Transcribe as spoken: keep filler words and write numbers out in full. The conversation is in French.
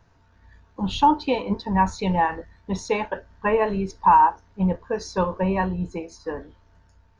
Un chantier international ne se réalise pas et ne peut se réaliser seul.